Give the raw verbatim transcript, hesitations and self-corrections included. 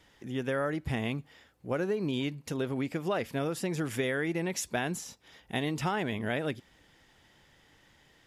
They're already paying. What do they need to live a week of life? Now, those things are varied in expense and in timing, right? Like,